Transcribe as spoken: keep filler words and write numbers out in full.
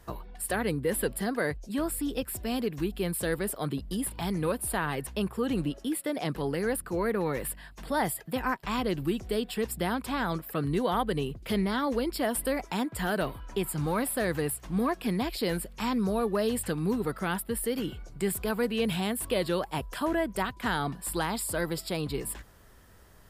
Starting this September, you'll see expanded weekend service on the east and north sides, including the Eastern and Polaris corridors. Plus, there are added weekday trips downtown from New Albany, Canal, Winchester, and Tuttle. It's more service, more connections, and more ways to move across the city. Discover the enhanced schedule at coda dot com slash service changes.